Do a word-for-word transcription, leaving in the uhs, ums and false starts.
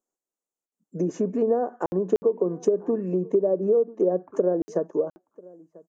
Diziplina anitzeko kontzertu literario teatralizatua.